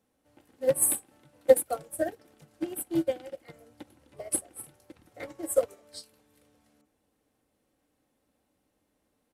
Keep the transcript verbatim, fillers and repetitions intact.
this, this concert. Please be there and bless us. Thank you so much.